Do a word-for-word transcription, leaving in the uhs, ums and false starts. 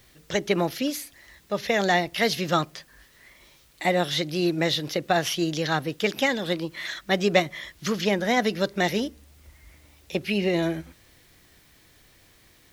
prêter mon fils pour faire la crèche vivante. Alors j'ai dit, mais je ne sais pas s'il ira avec quelqu'un. Alors j'ai dit, on m'a dit, ben vous viendrez avec votre mari. Et puis, euh,